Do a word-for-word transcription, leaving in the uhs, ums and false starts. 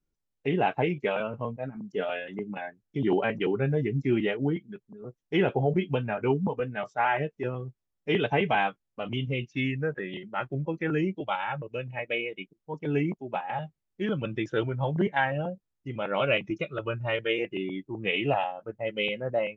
Ý là thấy trời ơi hơn cả năm trời, nhưng mà cái vụ ai vụ đó nó vẫn chưa giải quyết được nữa. Ý là cũng không biết bên nào đúng mà bên nào sai hết trơn. Ý là thấy bà bà Min Hee Jin đó thì bà cũng có cái lý của bà, mà bên hai be thì cũng có cái lý của bà. Ý là mình thực sự mình không biết ai hết, nhưng mà rõ ràng thì chắc là bên hai be thì tôi nghĩ là bên hai be nó đang